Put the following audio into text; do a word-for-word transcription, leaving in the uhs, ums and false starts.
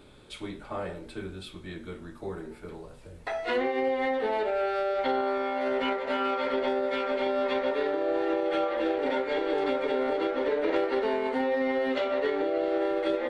Sweet high end too. This would be a good recording fiddle, I think.